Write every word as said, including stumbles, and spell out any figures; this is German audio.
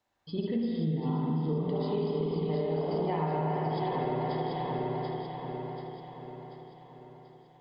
Hier können die Namen für unterschiedliche Feste aus Jahren unterscheiden.